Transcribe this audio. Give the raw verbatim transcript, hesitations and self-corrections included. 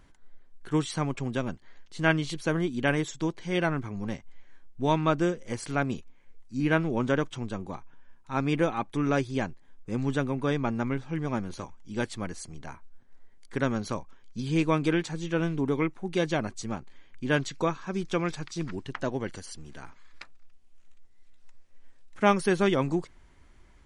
그로시 사무총장은 지난 이십삼일 이란의 수도 테헤란을 방문해 모함마드 에슬라미 이란 원자력 청장과 아미르 압둘라히안 외무장관과의 만남을 설명하면서 이같이 말했습니다. 그러면서 이해관계를 찾으려는 노력을 포기하지 않았지만 이란 측과 합의점을 찾지 못했다고 밝혔습니다. 프랑스에서 영국